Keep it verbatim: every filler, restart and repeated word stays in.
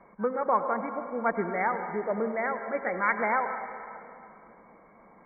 มึงมาบอกตอนที่พวกกูมาถึงแล้วอยู่กับมึงแล้วไม่ใส่มาร์กแล้ว